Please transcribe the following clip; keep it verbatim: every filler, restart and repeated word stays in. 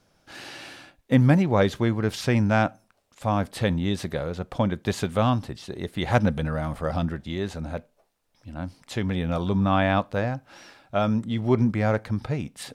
In many ways, we would have seen that five, ten years ago as a point of disadvantage. That if you hadn't have been around for a hundred years and had, you know, two million alumni out there, um, you wouldn't be able to compete.